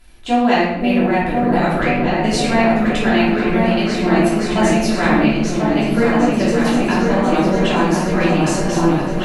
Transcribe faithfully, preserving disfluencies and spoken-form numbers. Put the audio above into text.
Joab made a rapid recovery, his strength returning greater than his friends, his pleasant surroundings, and frequent visits to Absalom, John's three nieces.